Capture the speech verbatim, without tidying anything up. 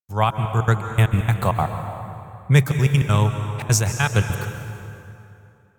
Rottenberg am Neckar. Michelino has a habit of